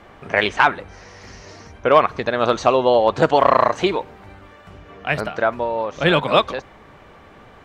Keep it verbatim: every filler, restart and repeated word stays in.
realizable. Pero bueno, aquí tenemos el saludo deportivo. Ahí está. Entre ambos. ¡Ay, loco, loco!